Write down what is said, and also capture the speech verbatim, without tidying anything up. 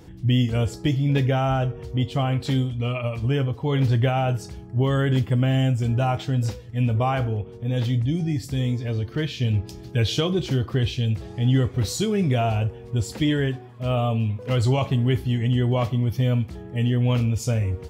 be uh, speaking to God, be trying to uh, live according to God's word and commands and doctrines in the Bible. And as you do these things as a Christian that show that you're a Christian and you're pursuing God, the Spirit um, is walking with you and you're walking with Him and you're one and the same.